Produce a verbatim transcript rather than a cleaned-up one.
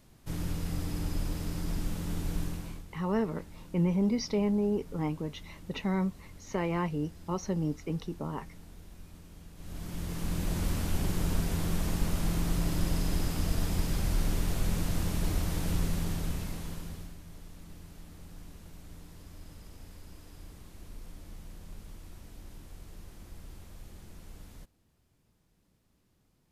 However, in the Hindustani language, the term "syahi" also means inky black.